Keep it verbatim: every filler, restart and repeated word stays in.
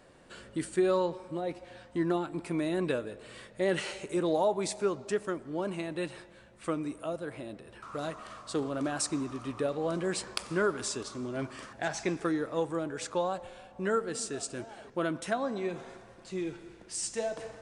You feel like you're not in command of it. And it'll always feel different one-handed from the other-handed, right? So when I'm asking you to do double unders, nervous system. When I'm asking for your over-under squat, nervous system. When I'm telling you to step